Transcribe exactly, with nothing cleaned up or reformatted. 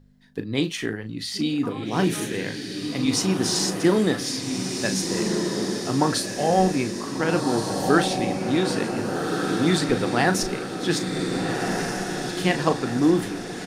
the nature, and you see the life there, and you see the stillness that's there amongst all the incredible diversity of music and the music of the landscape. It's just, you can't help but move you.